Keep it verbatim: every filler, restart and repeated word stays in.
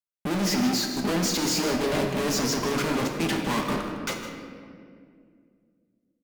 Miniseries Gwen Stacy again appears as a girlfriend of Peter Parker.